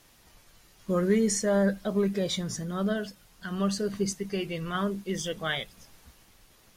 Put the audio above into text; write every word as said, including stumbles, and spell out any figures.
For these uh, applications and others, a more sophisticated mount is required.